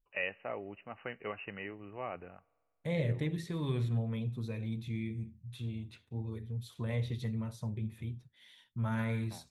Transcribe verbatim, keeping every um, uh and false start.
Essa última foi, eu achei meio zoada. É, Meio. teve seus momentos ali de, de tipo, uns flashes de animação bem feita, mas